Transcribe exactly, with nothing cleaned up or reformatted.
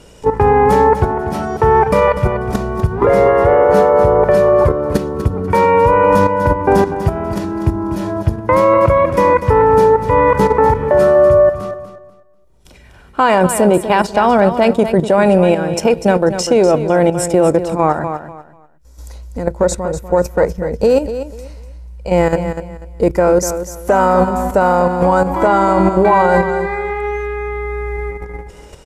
Hi, I'm Cindy Cashdollar, and thank you for joining me on tape number two of Learning Steel Guitar. And of course, we're on the fourth fret here in E, and it goes thumb, thumb, one, thumb, one.